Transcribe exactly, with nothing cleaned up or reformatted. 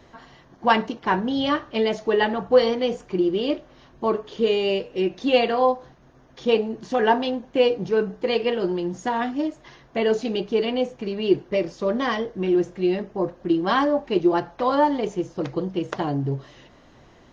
cuántica mía, en la escuela no pueden escribir porque eh, quiero que solamente yo entregue los mensajes, pero si me quieren escribir personal, me lo escriben por privado, que yo a todas les estoy contestando.